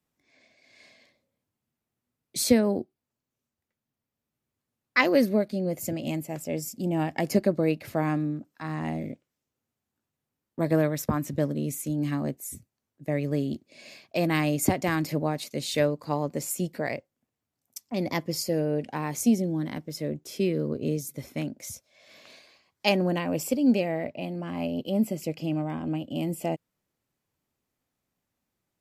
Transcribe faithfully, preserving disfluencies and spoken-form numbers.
So I was working with some ancestors. You know, I took a break from uh, regular responsibilities, seeing how it's very late. And I sat down to watch this show called The Secret. And episode, uh, season one, episode two is The Sphinx. And when I was sitting there and my ancestor came around, my ancestor